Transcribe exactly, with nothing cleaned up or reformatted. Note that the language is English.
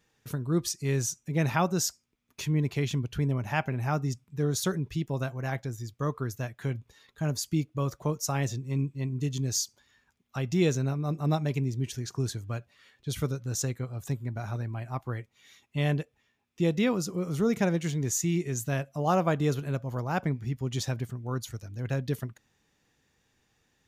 different groups is, again, how this communication between them would happen, and how these, there were certain people that would act as these brokers that could kind of speak both quote science and in, in indigenous ideas. And I'm, I'm not making these mutually exclusive, but just for the, the sake of, of thinking about how they might operate. And the idea was, what was really kind of interesting to see is that a lot of ideas would end up overlapping, but people would just have different words for them. They would have different